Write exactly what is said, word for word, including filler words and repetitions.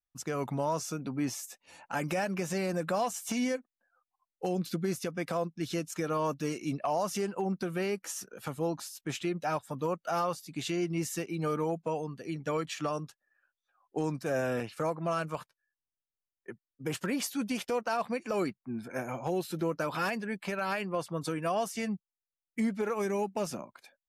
Georg Maaßen, du bist ein gern gesehener Gast hier und du bist ja bekanntlich jetzt gerade in Asien unterwegs, verfolgst bestimmt auch von dort aus die Geschehnisse in Europa und in Deutschland. Und äh, ich frage mal einfach, besprichst du dich dort auch mit Leuten? Äh, holst du dort auch Eindrücke rein, was man so in Asien über Europa sagt?